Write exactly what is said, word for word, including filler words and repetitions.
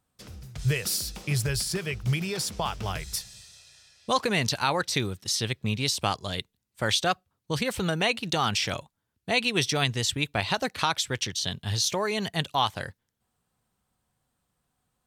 This is the Civic Media Spotlight. Welcome into Hour two of the Civic Media Spotlight. First up, we'll hear from the Maggie Dawn Show. Maggie was joined this week by Heather Cox Richardson, a historian and author.